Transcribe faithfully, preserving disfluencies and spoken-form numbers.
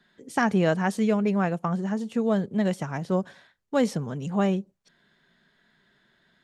萨提尔他是用另外一个方式，他是去问那个小孩说为什么你会